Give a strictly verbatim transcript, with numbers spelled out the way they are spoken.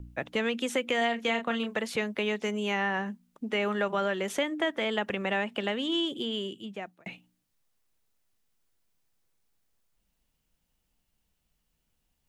Yo me quise quedar ya con la impresión que yo tenía de un lobo adolescente de la primera vez que la vi y, y ya pues.